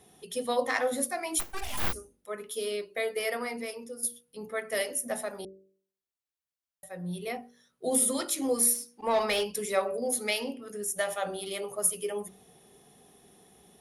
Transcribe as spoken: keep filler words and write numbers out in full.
e que voltaram justamente por isso, porque perderam eventos importantes da família, família. Os últimos momentos de alguns membros da família não conseguiram